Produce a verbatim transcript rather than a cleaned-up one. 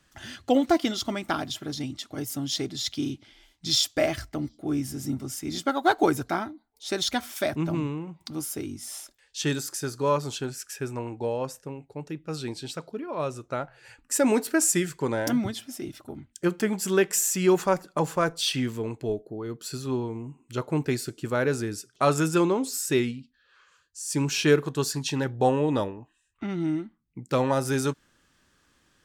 Conta aqui nos comentários pra gente quais são os cheiros que despertam coisas em vocês. Desperta qualquer coisa, tá? Cheiros que afetam Uhum. vocês. Cheiros que vocês gostam, cheiros que vocês não gostam. Conta aí pra gente. A gente tá curiosa, tá? Porque isso é muito específico, né? É muito específico. Eu tenho dislexia olfa- olfativa um pouco. Eu preciso... Já contei isso aqui várias vezes. Às vezes eu não sei se um cheiro que eu tô sentindo é bom ou não. Uhum. Então, às vezes eu